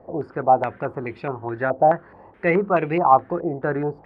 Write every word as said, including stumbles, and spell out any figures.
उसके बाद आपका सिलेक्शन हो जाता है। कहीं पर भी आपको इंटरव्यूज़